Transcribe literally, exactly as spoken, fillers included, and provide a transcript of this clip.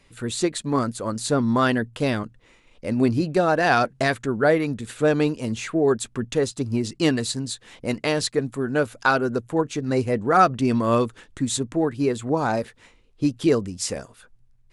for six months on some minor count, and when he got out, after writing to Fleming and Schwartz protesting his innocence and asking for enough out of the fortune they had robbed him of to support his wife, he killed himself.